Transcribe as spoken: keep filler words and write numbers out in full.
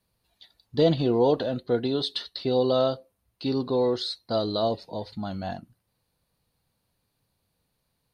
Then he wrote and produced Theola Kilgore's "The Love of My Man".